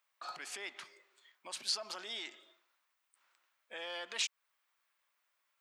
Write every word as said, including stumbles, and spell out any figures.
Prefeito, nós precisamos ali é, deixar